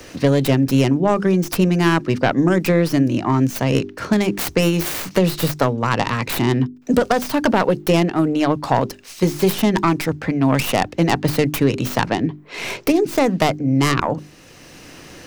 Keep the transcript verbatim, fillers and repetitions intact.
VillageMD and Walgreens teaming up. We've got mergers in the on-site clinic space. There's just a lot of action. But let's talk about what Dan O'Neill called physician entrepreneurship in episode two eighty-seven. Dan said that now,